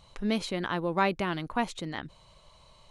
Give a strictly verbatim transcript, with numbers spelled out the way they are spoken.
permission, I will ride down and question them.